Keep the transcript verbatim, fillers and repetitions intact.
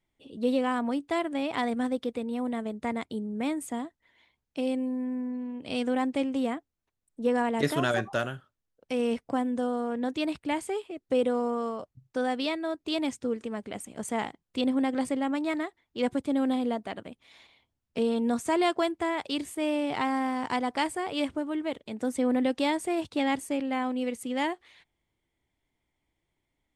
Yo llegaba muy tarde, además de que tenía una ventana inmensa en, eh, durante el día. Llegaba a la ¿Qué es una casa, ventana? eh, es cuando no tienes clases, eh, pero todavía no tienes tu última clase. O sea, tienes una clase en la mañana y después tienes una en la tarde. Eh, no sale a cuenta irse a, a la casa y después volver. Entonces uno lo que hace es quedarse en la universidad